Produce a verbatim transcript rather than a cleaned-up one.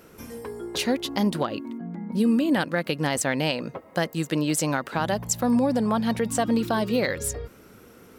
Church and Dwight. You may not recognize our name, but you've been using our products for more than one hundred seventy-five years.